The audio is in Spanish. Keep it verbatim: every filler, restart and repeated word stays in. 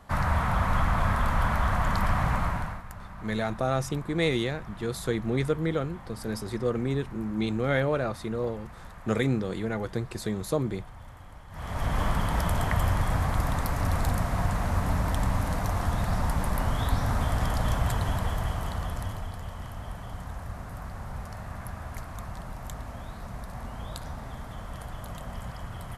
Me levantaba a las cinco y media, yo soy muy dormilón, entonces necesito dormir mis nueve horas o si no, no rindo. Y una cuestión es que soy un zombie.